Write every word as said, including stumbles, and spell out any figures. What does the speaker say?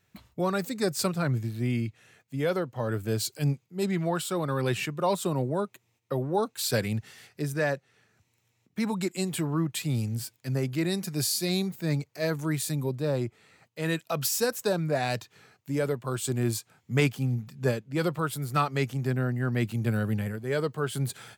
Well, and I think that's sometimes the the other part of this, and maybe more so in a relationship, but also in a work a work setting, is that people get into routines and they get into the same thing every single day, and it upsets them that the other person is making that the other person's not making dinner and you're making dinner every night, or the other person's